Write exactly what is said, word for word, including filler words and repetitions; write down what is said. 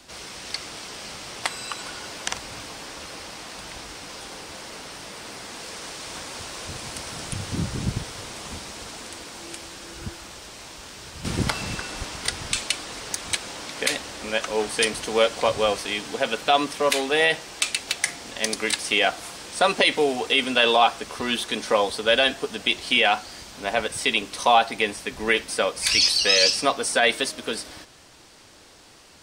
Okay, and that all seems to work quite well. So you have a thumb throttle there and grips here. Some people even they like the cruise control, so they don't put the bit here and they have it sitting tight against the grip so it sticks there. It's not the safest because